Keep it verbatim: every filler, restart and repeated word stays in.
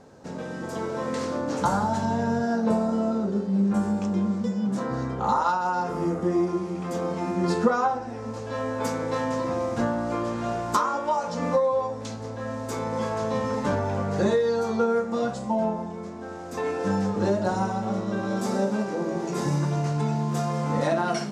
I love you. I hear babies cry. I watch them grow. They'll learn much more than I'll ever know. And I